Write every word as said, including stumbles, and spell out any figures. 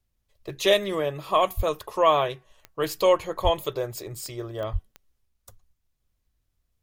The genuine, heartfelt cry restored her confidence in Celia.